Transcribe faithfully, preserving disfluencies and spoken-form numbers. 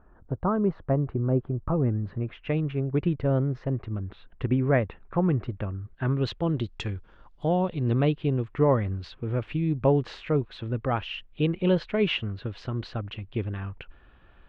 The time is spent in making poems and exchanging witty turn sentiments, to be read, commented on, and responded to, or in the making of drawings with a few bold strokes of the brush in illustrations of some subject given out.